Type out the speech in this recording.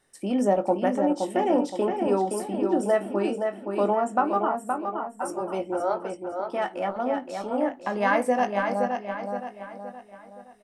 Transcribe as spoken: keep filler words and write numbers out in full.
filhos era completamente diferente. Quem criou os filhos, né, foi, foram as babás, as governantas, porque ela não tinha, aliás, era, aliás, era, era